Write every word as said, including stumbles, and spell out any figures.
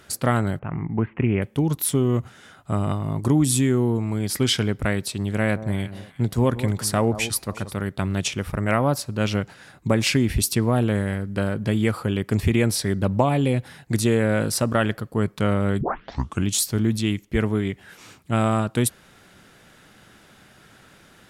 страны там быстрее Турцию, Грузию. Мы слышали про эти невероятные нетворкинг-сообщества, которые там начали формироваться. Даже большие фестивали до, доехали, конференции до Бали, где собрали какое-то количество людей впервые. То есть